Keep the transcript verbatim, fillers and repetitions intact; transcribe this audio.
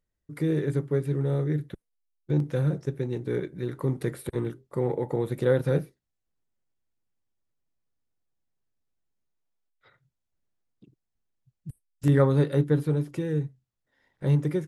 Que eso puede ser una virtud, ventaja, dependiendo de- del contexto en el cómo, o cómo se quiera ver, ¿sabes? Digamos, hay, hay personas que, hay gente que es